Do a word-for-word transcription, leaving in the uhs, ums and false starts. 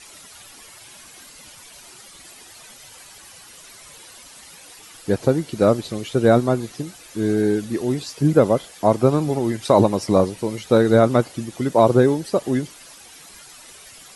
Ya tabii ki de abi sonuçta Real Madrid'in e, bir oyun stili de var. Arda'nın buna uyum sağlaması lazım. Sonuçta Real Madrid gibi bir kulüp Arda'ya uyum, sa- uyum